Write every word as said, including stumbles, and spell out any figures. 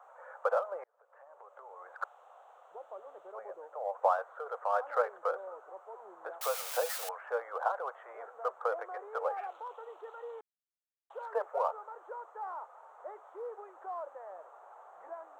but only if the tambour door is installed by a certified tradesperson. This presentation will show you how to achieve the perfect installation. Step one.